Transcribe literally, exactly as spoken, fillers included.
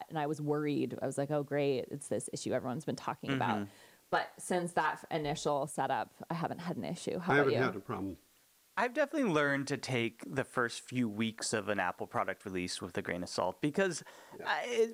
And I was worried. I was like, oh, great. It's this issue everyone's been talking mm-hmm. about. But since that initial setup, I haven't had an issue. How I haven't about you? had a problem. I've definitely learned to take the first few weeks of an Apple product release with a grain of salt because yeah. I,